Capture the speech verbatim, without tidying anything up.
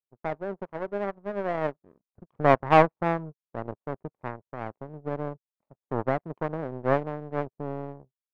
فضای انتخابات داره حرف میزنه و تو کلاب هاوس هم جلسات چند ساعته میذاره صحبت میکنه. انگار نه انگار که